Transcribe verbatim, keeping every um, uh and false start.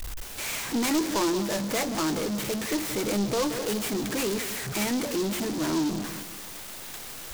Many forms of debt bondage existed in both ancient Greece and ancient Rome.